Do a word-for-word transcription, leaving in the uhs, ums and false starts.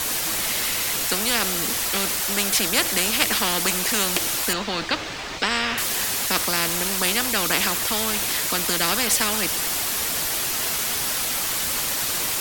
Giống như là mình chỉ biết đấy hẹn hò bình thường từ hồi cấp ba hoặc là mấy năm đầu đại học thôi. Còn từ đó về sau thì